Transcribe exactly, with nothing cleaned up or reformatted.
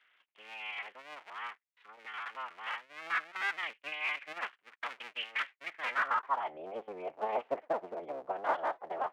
แกก็บอกว่าเขาด่าแบบว่ารักมากเลยแกคือแบบเอาจริงๆนะไม่เคยน่ารักขนาดนี้ในชีวิตเลยอยู่ๆก็น่ารักแต่แบบ